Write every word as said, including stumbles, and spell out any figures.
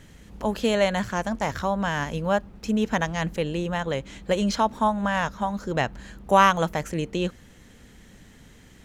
โอเคเลยนะคะตั้งแต่เข้ามาอิงว่าที่นี่พนักงานเฟรนลี่มากเลยแล้วอิงชอบห้องมากห้องคือแบบกว้างแล้ว facility